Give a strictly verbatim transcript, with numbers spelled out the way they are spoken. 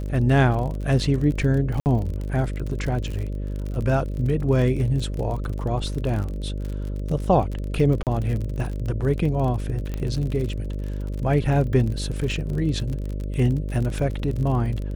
And now, as he returned home after the tragedy, about midway in his walk across the downs, the thought came upon him that the breaking off of his engagement might have been sufficient reason, in an affected mind,